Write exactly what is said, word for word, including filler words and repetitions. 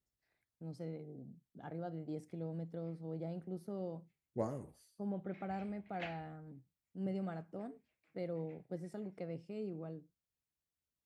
no sé, de, arriba de diez kilómetros o ya incluso wow. como prepararme para un medio maratón, pero pues es algo que dejé igual.